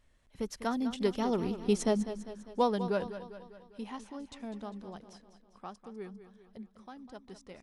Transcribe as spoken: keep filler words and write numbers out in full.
If it's gone into the gallery, he said, well and good. He hastily turned on the lights, crossed the room, and climbed up the stairs.